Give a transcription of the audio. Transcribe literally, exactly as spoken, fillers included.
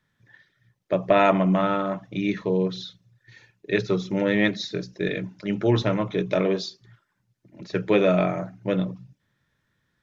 papá, mamá, hijos, estos movimientos este, impulsan, ¿no? Que tal vez se pueda, bueno,